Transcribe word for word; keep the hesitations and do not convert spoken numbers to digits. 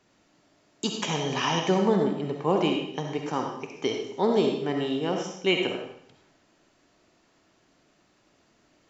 It can lie dormant in the body and become active only many years later.